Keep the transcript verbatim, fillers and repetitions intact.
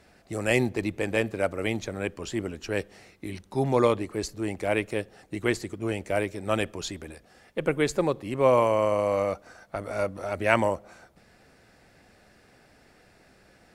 di un ente dipendente dalla provincia non è possibile, cioè il cumulo di queste due incariche, di questi due incarichi non è possibile. E per questo motivo abbiamo